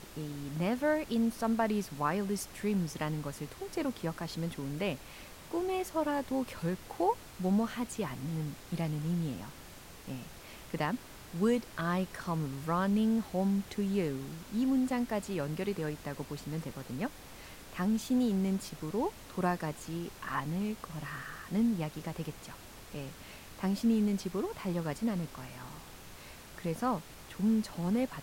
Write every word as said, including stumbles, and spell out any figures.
이 never in somebody's wildest dreams라는 것을 통째로 기억하시면 좋은데 꿈에서라도 결코 뭐뭐 하지 않는 이라는 의미예요. 예. 그 다음 Would I come running home to you? 이 문장까지 연결이 되어 있다고 보시면 되거든요. 당신이 있는 집으로 돌아가지 않을 거라는 이야기가 되겠죠. 예. 당신이 있는 집으로 달려가진 않을 거예요. 그래서 좀 전에